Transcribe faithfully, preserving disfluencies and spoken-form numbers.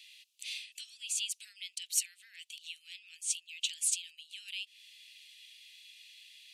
The Holy See's permanent observer at the U N, Monsignor Celestino Migliore,